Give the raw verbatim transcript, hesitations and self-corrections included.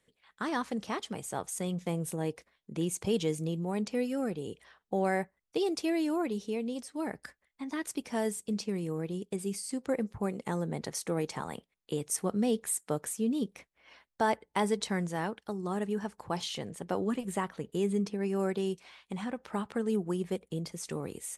I often catch myself saying things like, these pages need more interiority, or the interiority here needs work. And that's because interiority is a super important element of storytelling. It's what makes books unique. But as it turns out, a lot of you have questions about what exactly is interiority and how to properly weave it into stories.